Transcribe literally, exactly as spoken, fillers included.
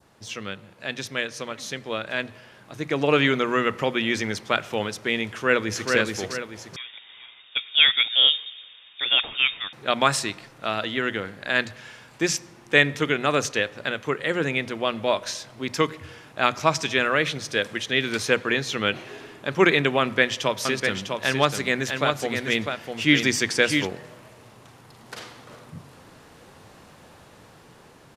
instrument and just made it so much simpler. And I think a lot of you in the room are probably using this platform. It's been incredibly successful. Incredibly successful. Uh, MySeq uh, a year ago. And this then took it another step and it put everything into one box. We took our cluster generation step, which needed a separate instrument, and put it into one benchtop system. Bench and system. once again, this platform has been hugely been successful. Huge